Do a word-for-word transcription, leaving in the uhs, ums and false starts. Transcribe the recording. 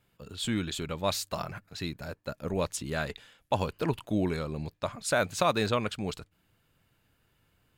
syyllisyyden vastaan siitä, että Ruotsi jäi. Pahoittelut kuulijoille, mutta sääntö saatiin se onneksi muistettua.